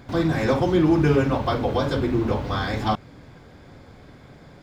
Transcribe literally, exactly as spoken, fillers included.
ไปไหนเราก็ไม่รู้เดินออกไปบอกว่าจะไปดูดอกไม้ครับ